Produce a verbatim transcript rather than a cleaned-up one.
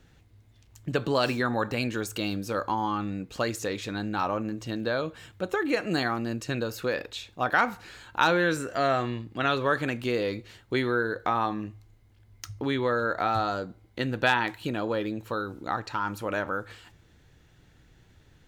the bloodier, more dangerous games are on PlayStation and not on Nintendo, but they're getting there on Nintendo Switch. Like I've, I was, um, when I was working a gig, we were, um, we were, uh, in the back, you know, waiting for our times, whatever.